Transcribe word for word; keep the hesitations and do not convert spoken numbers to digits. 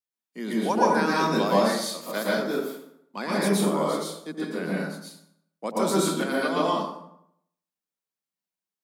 Is one-down advice effective? My answer was, it depends. What does it depend on?